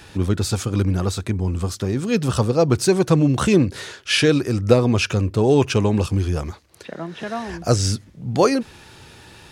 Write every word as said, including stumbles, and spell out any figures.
בבית הספר למנהל עסקים באוניברסיטה העברית, וחברה בצוות המומחים של אלדר משכנתאות. שלום לך מרים. שלום, שלום. אז בואי